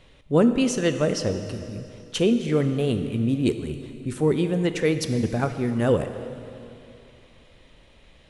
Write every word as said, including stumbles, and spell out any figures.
One piece of advice I would give you: change your name immediately, before even the tradesmen about here know it.